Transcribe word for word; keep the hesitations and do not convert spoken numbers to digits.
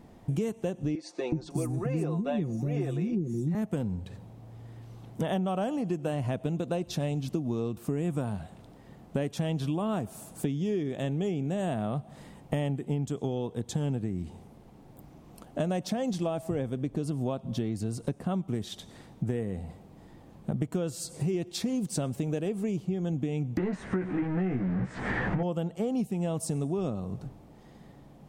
get that these things were real. They really happened. And not only did they happen, but they changed the world forever. They changed life for you and me now and into all eternity. And they changed life forever because of what Jesus accomplished there. Because he achieved something that every human being desperately needs more than anything else in the world.